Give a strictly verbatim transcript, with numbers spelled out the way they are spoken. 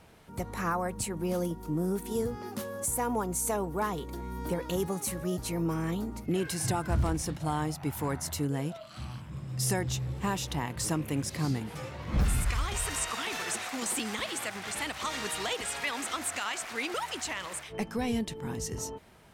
The power to really move you? Someone so right, they're able to read your mind? Need to stock up on supplies before it's too late? Search hashtag something's coming. Sky subscribers will see ninety-seven percent of Hollywood's latest films on Sky's three movie channels. At Gray Enterprises.